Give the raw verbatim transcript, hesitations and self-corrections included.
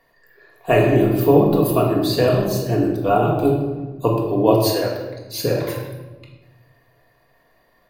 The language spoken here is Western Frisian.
Hy hie in foto fan himsels en it wapen op WhatsApp set.